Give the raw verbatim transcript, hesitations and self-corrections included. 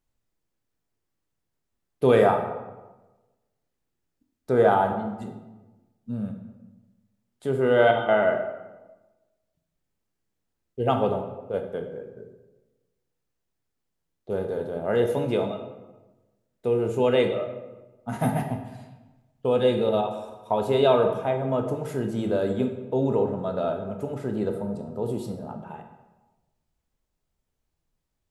对呀，对呀，你嗯，就是水上活动，对对对对对对对，而且风景都是说这个，说这个好些要是拍什么中世纪的英欧洲什么的，什么中世纪的风景都去新西兰拍。